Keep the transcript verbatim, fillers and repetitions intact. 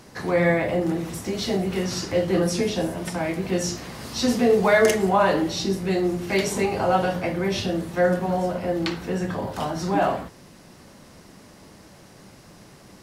wear and manifestation because a demonstration. I'm sorry because she's been wearing one. She's been facing a lot of aggression, verbal and physical as well.